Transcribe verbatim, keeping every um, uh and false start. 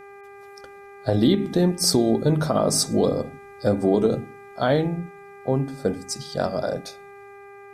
Er lebte im Zoo in Karlsruhe, er wurde einundfünfzig Jahre alt.